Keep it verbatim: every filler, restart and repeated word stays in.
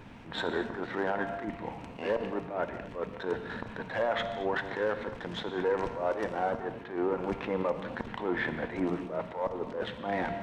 considered for three hundred people, everybody. But uh, the task force carefully considered everybody, and I did too, and we came up to the conclusion that he was by far the best man.